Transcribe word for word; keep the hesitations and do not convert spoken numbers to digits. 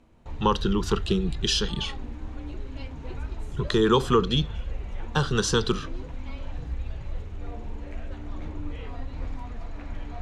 مارتن لوثر كينج الشهير. اوكي لوفلر دي اغنى سيناتور